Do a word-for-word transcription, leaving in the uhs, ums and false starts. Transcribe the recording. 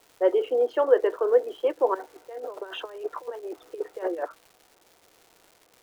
La définition doit être modifiée pour un système dans un champ électromagnétique extérieur.